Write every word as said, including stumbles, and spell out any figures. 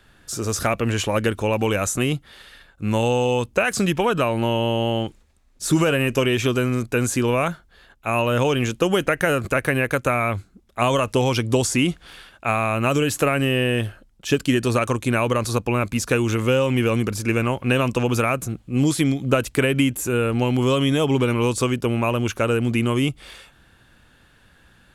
Zase chápem, že Schlager Kola bol jasný. No, tak som ti povedal, no suverene to riešil ten, ten Silva, ale hovorím, že to bude taká, taká nejaká tá aura toho, že kto si. A na druhej strane všetky tieto zákroky na obrancu sa podľa mňa pískajú už veľmi, veľmi precitlivé, no nemám to vôbec rád. Musím dať kredit môjmu veľmi neobľúbenému rozhodcovi, tomu malému škaredému Dínovi.